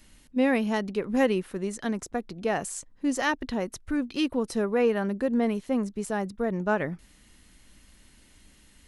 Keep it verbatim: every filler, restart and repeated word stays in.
Mary had to get ready for these unexpected guests, whose appetites proved equal to a raid on a good many things besides bread and butter.